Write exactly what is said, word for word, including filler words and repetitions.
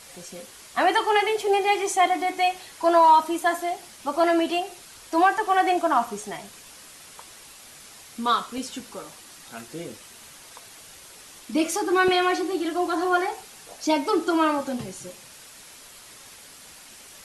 আমি তো কোনোদিন শুনি না যে স্যাটারডেতে কোনো অফিস আছে বা কোনো মিটিং। তোমার তো কোনোদিন কোনো অফিস নাই। মা প্লিজ চুপ করো। আন্টি দেখছো তোমার মেয়ে আমার সাথে কিরকম কথা বলে? সে একদম তোমার মতন হয়েছে।